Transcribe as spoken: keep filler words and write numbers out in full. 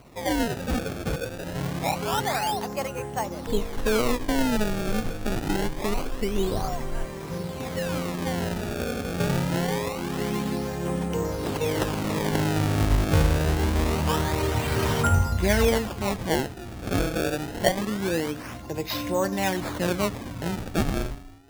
I'm getting excited. Gary Purple, seventy years of extraordinary service